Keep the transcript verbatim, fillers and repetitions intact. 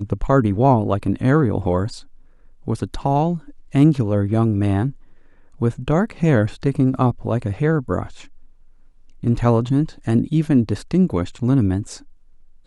the party wall like an aerial horse, was a tall, angular young man with dark hair sticking up like a hairbrush, intelligent and even distinguished lineaments,